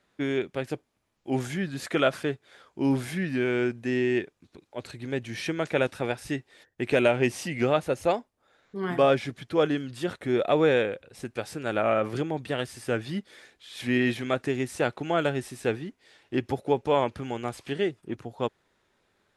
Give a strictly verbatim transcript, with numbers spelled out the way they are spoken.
que, par exemple, au vu de ce qu'elle a fait, au vu de- des, entre guillemets, du chemin qu'elle a traversé et qu'elle a réussi grâce à ça, Ouais. bah, je vais plutôt aller me dire que, ah ouais, cette personne, elle a vraiment bien réussi sa vie. Je vais, je vais m'intéresser à comment elle a réussi sa vie et pourquoi pas un peu m'en inspirer et pourquoi.